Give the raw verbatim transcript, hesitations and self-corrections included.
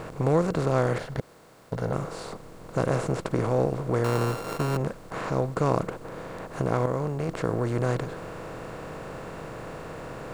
more the desire to be whole in us, that essence to be whole, wherein how God and our own nature were united.